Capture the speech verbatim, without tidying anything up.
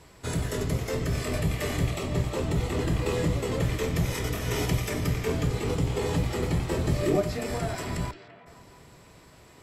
我牵过来。